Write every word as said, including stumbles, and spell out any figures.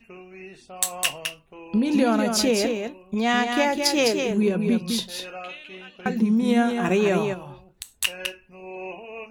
Million achiel nyake achiel wi abich. Alimia ariyo.